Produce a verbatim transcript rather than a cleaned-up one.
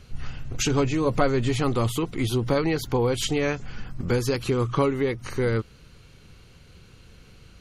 Przychodziło parę dziesiąt osób i zupełnie społecznie, bez jakiegokolwiek